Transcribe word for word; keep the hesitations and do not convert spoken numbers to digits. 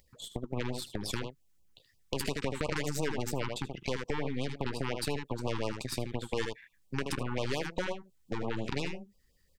nosotros podemos pensar es que por fuera de ese bache, porque todo el bien por ese bache, pues la verdad es que siempre fue metro en la llanta, de buen río,